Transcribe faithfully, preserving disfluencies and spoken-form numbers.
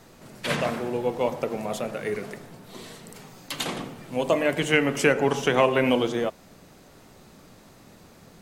Jotain kuuluuko kohta, kun mä sain tämän irti. Muutamia kysymyksiä kurssihallinnollisia.